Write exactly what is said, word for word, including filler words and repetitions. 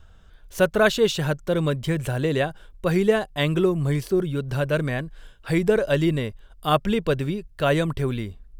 सतराशे शहात्तर मध्ये झालेल्या पहिल्या अँग्लो म्हैसूर युद्धादरम्यान हैदर अलीने आपली पदवी कायम ठेवली.